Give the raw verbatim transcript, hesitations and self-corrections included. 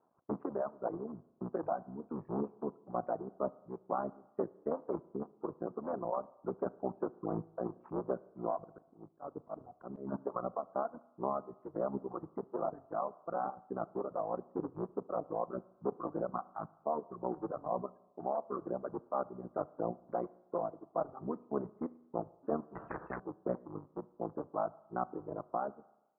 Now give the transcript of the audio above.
e tivemos aí um, um pedágio muito justo, uma tarifa de quase sessenta e cinco por cento menor do que as concessões antigas em obras aqui no estado do Paraná. Também na semana passada, nós estivemos no município de Laranjal para a assinatura da ordem de serviço para as obras do programa Asfalto Irmão Vida Nova, o maior programa de pavimentação da história do Paraná. Muitos municípios, com cento e sessenta e sete municípios contemplados na primeira fase,